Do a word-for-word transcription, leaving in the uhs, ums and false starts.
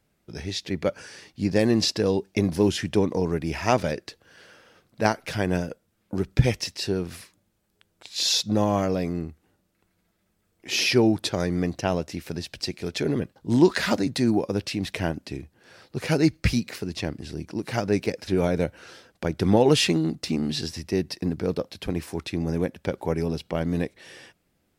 the history, but you then instill in those who don't already have it that kind of repetitive, snarling showtime mentality for this particular tournament. Look how they do what other teams can't do. Look how they peak for the Champions League. Look how they get through either by demolishing teams, as they did in the build-up to twenty fourteen when they went to Pep Guardiola's Bayern Munich,